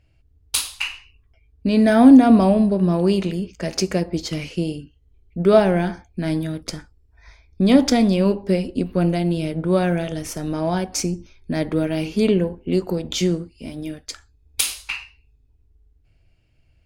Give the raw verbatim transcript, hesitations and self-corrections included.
Ninaona maumbo mawili katika picha hii, duara na nyota. Nyota nyeupe ipo ndani ya duara la samawati na duara hilo liko juu ya nyota.